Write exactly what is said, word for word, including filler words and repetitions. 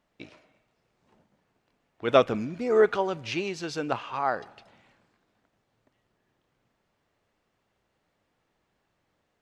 Without the miracle of Jesus in the heart,